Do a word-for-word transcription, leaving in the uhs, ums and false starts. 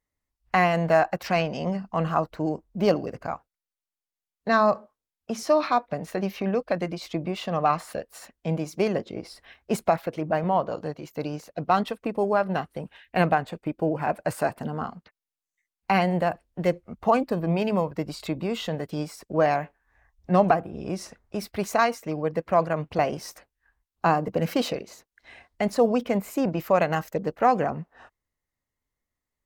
and uh, a training on how to deal with the cow. Now, it so happens that if you look at the distribution of assets in these villages, it's perfectly bimodal. That is, there is a bunch of people who have nothing and a bunch of people who have a certain amount. And uh, the point of the minimum of the distribution, that is where nobody is, is precisely where the program placed uh, the beneficiaries. And so we can see before and after the program